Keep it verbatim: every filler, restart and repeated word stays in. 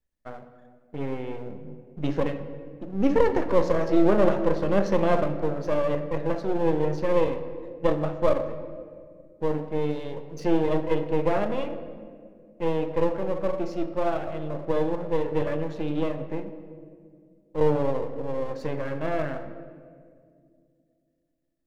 eh, diferente, diferentes cosas. Y bueno, las personas se matan, pues, o sea, es, es la sobrevivencia de, del más fuerte. Porque sí, el, el que gane, eh, creo que no participa en los juegos de, del año siguiente, o, o se gana